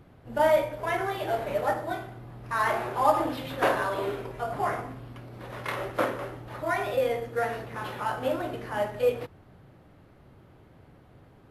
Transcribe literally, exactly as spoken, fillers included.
But finally, okay, let's look at all the nutritional values of corn. Corn is grown as a cash crop mainly because it